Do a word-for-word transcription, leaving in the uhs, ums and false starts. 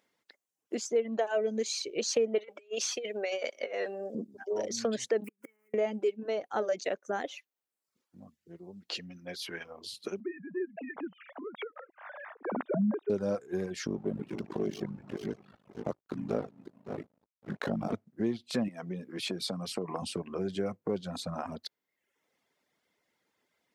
üstlerin davranış şeyleri değişir mi? E, sonuçta bir değerlendirme alacaklar. Bakıyorum kimin ne yazdı. Mesela e, şube müdürü, proje müdürü hakkında bir kanaat vereceksin ya, bir şey sana sorulan sorulara cevap vereceksin sana artık.